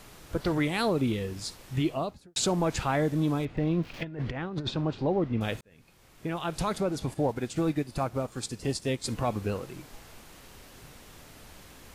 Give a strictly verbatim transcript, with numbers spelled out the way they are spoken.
But the reality is, the ups are so much higher than you might think, and the downs are so much lower than you might think. You know, I've talked about this before, but it's really good to talk about for statistics and probability.